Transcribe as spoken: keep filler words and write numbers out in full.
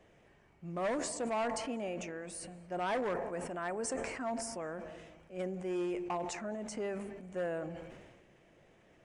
Most of our teenagers that I work with, and I was a counselor in the alternative, the